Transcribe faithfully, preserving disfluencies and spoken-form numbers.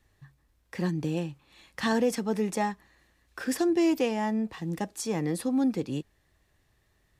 그런데 가을에 접어들자 그 선배에 대한 반갑지 않은 소문들이